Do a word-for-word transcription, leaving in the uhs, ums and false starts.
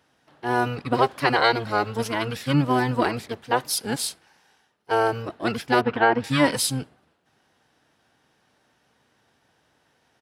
ähm, überhaupt keine Ahnung haben, wo sie eigentlich hinwollen, wo eigentlich ihr Platz ist. Ähm, und ich glaube, gerade hier ist ein